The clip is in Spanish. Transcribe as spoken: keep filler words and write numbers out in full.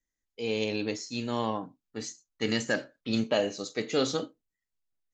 El vecino, pues, tenía esta pinta de sospechoso